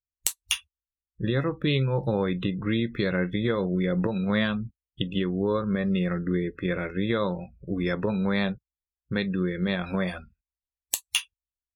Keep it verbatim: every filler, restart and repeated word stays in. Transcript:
Lyetto piny o i digri pyeraryo wi abongwen i dyewor me nino dwe pyeraryo wi abongwen me dwe me angwen.